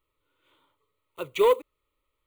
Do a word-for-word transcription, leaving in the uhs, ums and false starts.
अब जो